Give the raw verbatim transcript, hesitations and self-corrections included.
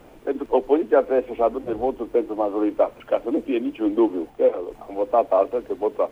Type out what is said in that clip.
Pentru că opoziția trebuie să-și aduce votul pentru majoritate. Și ca să nu fie niciun dubiu că am votat altfel, că votul